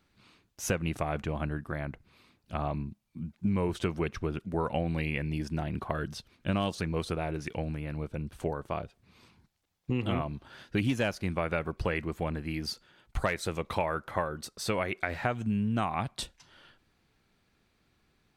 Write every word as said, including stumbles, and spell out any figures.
seventy-five to one hundred grand. Um, most of which was were only in these nine cards. And honestly, most of that is only in within four or five. Mm-hmm. Um, so he's asking if I've ever played with one of these price of a car cards. So I, I have not.